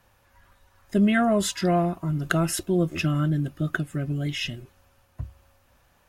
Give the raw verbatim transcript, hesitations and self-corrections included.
The murals draw on the Gospel of John and the Book of Revelation.